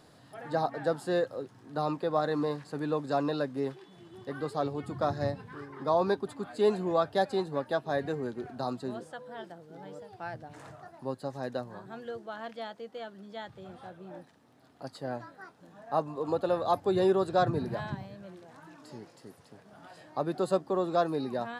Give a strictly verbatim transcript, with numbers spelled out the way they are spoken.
जहाँ जब से धाम के बारे में सभी लोग जानने लग गए, एक दो साल हो चुका है, गांव में कुछ कुछ चेंज हुआ, क्या चेंज हुआ, क्या फ़ायदे हुए धाम से? बहुत सा फायदा हुआ भाई साहब, फायदा बहुत सा फायदा हुआ। हम लोग बाहर जाते थे, अब नहीं जाते हैं कभी भी। अच्छा, अब मतलब आपको यही रोज़गार मिल गया? हाँ, यही मिल गया। ठीक ठीक ठीक, अभी तो सबको रोज़गार मिल गया। हाँ।